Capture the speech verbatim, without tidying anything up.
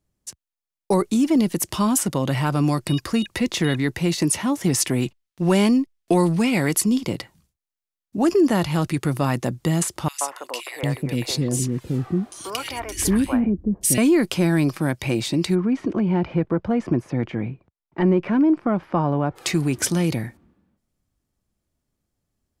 or even if it's possible to have a more complete picture of your patient's health history when or where it's needed. Wouldn't that help you provide the best possible care to your patients? Look at it this way. Say you're caring for a patient who recently had hip replacement surgery, and they come in for a follow-up two weeks later.